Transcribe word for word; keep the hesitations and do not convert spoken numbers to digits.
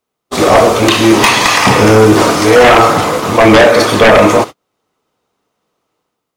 Aber irgendwie äh, sehr, man merkt, dass du da einfach